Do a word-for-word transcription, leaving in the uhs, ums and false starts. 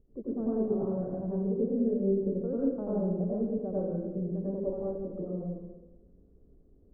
Decline however, having given your age to the first island ever discovered in the central parts of the globe.